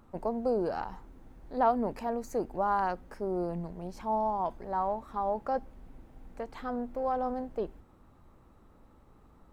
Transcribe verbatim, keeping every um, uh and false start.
หนูก็เบื่อแล้วหนูแค่รู้สึกว่าคือหนูไม่ชอบแล้วเขาก็จะทำตัวโรแมนติก